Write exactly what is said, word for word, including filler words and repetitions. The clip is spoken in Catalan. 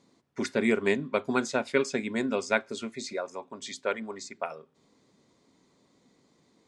Posteriorment va començar a fer el seguiment dels actes oficials del consistori municipal.